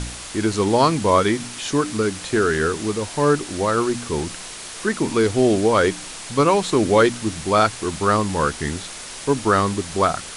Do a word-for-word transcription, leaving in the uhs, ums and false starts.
It is a long-bodied, short-legged terrier with a hard, wiry coat, frequently whole white, but also white with black or brown markings, or brown with black.